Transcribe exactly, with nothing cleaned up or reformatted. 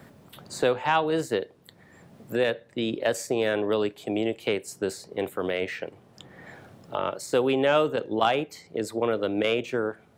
So how is it that the S C N really communicates this information? Uh, so we know that light is one of the major